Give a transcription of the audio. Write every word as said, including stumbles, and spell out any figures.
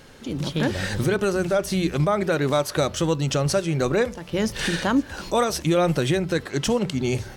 Dzień dobry. W reprezentacji Magda Rywacka, przewodnicząca. Dzień dobry. Tak jest, witam. Oraz Jolanta Ziętek, członkini